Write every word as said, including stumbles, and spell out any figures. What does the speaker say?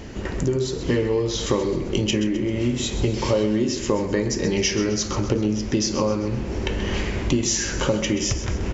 Those arose from inquiries, inquiries from banks and insurance companies based on these countries.